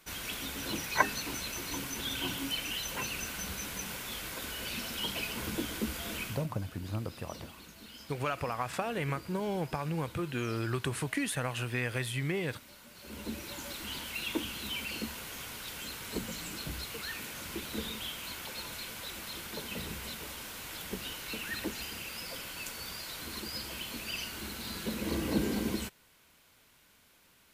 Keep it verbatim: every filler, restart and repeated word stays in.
Donc on n'a plus besoin d'obturateur. Donc voilà pour la Rafale, et maintenant parle-nous un peu de l'autofocus. Alors je vais résumer.